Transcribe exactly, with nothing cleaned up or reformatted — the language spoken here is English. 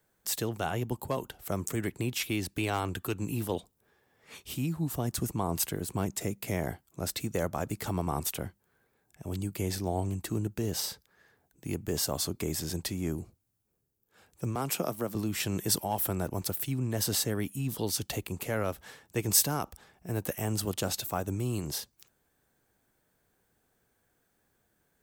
Still valuable quote from Friedrich Nietzsche's Beyond Good and Evil. He who fights with monsters might take care, lest he thereby become a monster. And when you gaze long into an abyss, the abyss also gazes into you. The mantra of revolution is often that once a few necessary evils are taken care of, they can stop, and that the ends will justify the means.